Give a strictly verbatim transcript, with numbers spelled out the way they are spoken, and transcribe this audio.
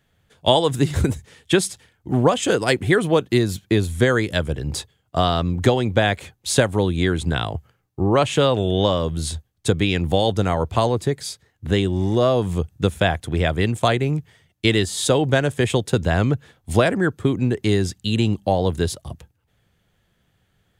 All of the just Russia. Like, here's what is is very evident. Um, going back several years now, Russia loves to be involved in our politics. They love the fact we have infighting. It is so beneficial to them. Vladimir Putin is eating all of this up.